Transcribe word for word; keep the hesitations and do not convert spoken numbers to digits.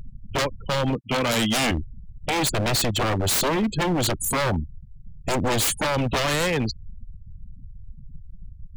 dot com dot a u. Here's the message I received. Who was it from? It was from Diane's